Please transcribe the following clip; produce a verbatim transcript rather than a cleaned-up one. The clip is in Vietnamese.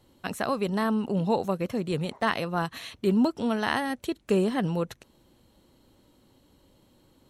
Mạng xã hội Việt Nam ủng hộ vào cái thời điểm hiện tại và đến mức đã thiết kế hẳn một